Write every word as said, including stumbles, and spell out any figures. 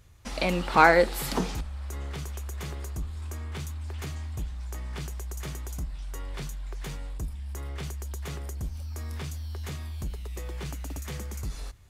in parts.